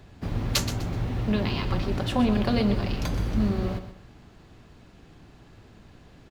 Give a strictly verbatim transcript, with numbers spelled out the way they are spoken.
เหนื่อยอะบางทีช่วงนี้มันก็เลยเหนื่อย